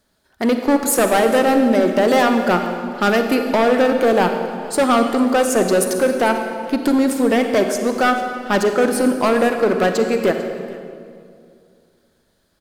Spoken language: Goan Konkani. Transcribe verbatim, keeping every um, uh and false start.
आनी खूब सवाय दरान मेळटलें आमकां. हांवें ती ऑर्डर केला, सो हांव तुमकां सजेस्ट करतां की तुमी फुडें टॅक्स्ट बुकां हाजे कडसून ऑर्डर करपाचें कित्याक.